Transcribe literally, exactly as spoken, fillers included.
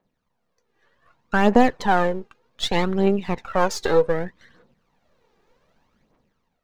By that time Chamling had crossed over